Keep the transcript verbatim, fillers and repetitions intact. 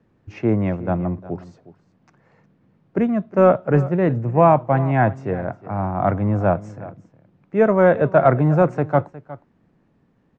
обучения в данном курсе. Принято разделять два понятия а, организации. Первое — это организация как